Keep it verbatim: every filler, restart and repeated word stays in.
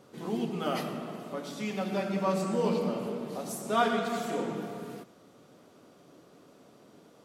Трудно, почти иногда невозможно оставить все.